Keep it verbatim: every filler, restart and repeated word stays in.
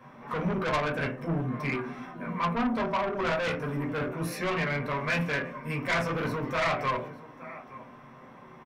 Comunque vale tre punti, ma quanto paura avete di ripercussioni eventualmente in caso di risultato?